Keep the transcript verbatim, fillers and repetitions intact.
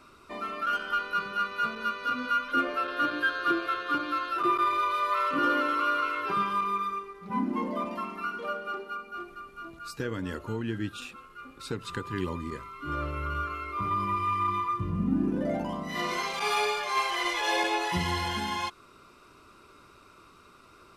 Stevan Jakovljević, Srpska trilogija.